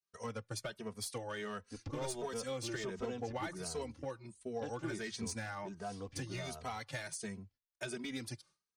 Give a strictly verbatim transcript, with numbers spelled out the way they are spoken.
or the perspective of the story or Google Sports Illustrated. But, but why is it so important for organizations now to use podcasting as a medium to